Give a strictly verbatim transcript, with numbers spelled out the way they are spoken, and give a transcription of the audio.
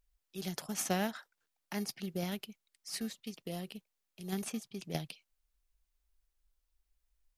Il a trois sœurs, Anne Spielberg, Sue Spielberg et Nancy Spielberg.